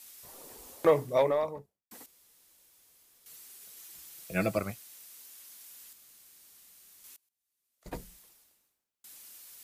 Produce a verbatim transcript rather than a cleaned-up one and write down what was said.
No, va uno abajo. Viene uno por mí.